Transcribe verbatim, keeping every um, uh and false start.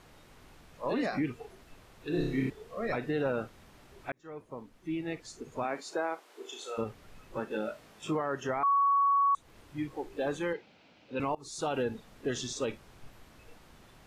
Oh it yeah, is beautiful. It is beautiful. Oh yeah. I did a. I drove from Phoenix to Flagstaff, which is a like a two-hour drive. Beautiful desert, and then all of a sudden, there's just like